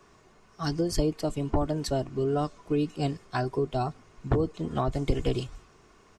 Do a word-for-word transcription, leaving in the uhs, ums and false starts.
Other sites of importance were Bullock Creek and Algota, both in Northern Territory.